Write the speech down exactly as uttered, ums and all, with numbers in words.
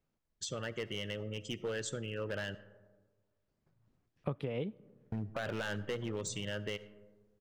persona que tiene un equipo de sonido grande. Ok. Parlantes y bocinas de